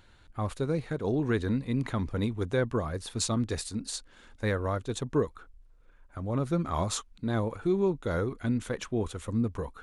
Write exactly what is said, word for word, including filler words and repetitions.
After they had all ridden in company with their brides for some distance, they arrived at a brook, and one of them asked, "Now who will go and fetch water from the brook?"